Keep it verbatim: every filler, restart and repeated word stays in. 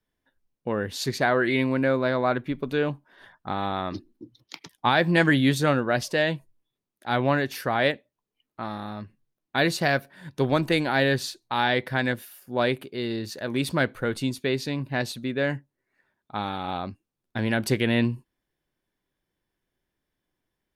or six hour eating window like a lot of people do. Um, I've never used it on a rest day. I want to try it. Um, I just have the one thing I just, I kind of like is at least my protein spacing has to be there. Um, I mean, I'm taking in